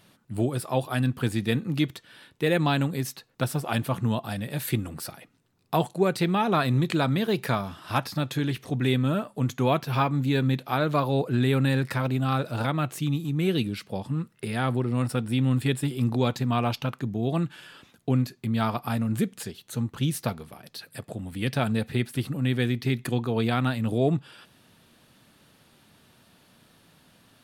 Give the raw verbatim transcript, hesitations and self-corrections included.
wo es auch einen Präsidenten gibt, der der Meinung ist, dass das einfach nur eine Erfindung sei. Auch Guatemala in Mittelamerika hat natürlich Probleme und dort haben wir mit Álvaro Leonel Cardinal Ramazzini Imeri gesprochen. Er wurde neunzehnhundertsiebenundvierzig in Guatemala-Stadt geboren und im Jahre einundsiebzig zum Priester geweiht. Er promovierte an der Päpstlichen Universität Gregoriana in Rom